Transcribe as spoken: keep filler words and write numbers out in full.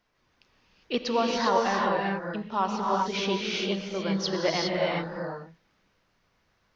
It was, however, impossible to shake his influence with the emperor.